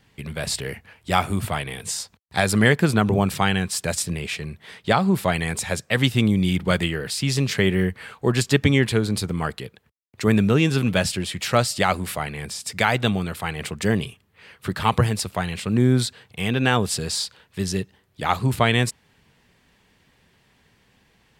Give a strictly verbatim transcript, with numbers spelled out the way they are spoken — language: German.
investor, Yahoo Finance. As America's number one finance destination, Yahoo Finance has everything you need, whether you're a seasoned trader or just dipping your toes into the market. Join the millions of investors who trust Yahoo Finance to guide them on their financial journey. For comprehensive financial news and analysis, visit Yahoo Finance.